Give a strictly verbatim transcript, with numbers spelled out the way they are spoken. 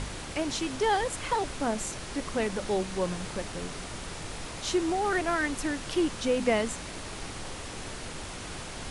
And she does help us, declared the old woman quickly. She more than earns her keep, Jabez.